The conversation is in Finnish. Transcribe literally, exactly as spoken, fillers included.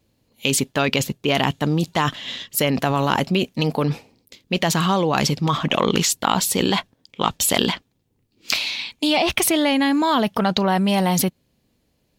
ei sitten oikeasti tiedä, että mitä sen tavallaan, että mi, niin kuin, mitä sä haluaisit mahdollistaa sille lapselle. Niin ja ehkä silleen näin maallikkona tulee mieleen sit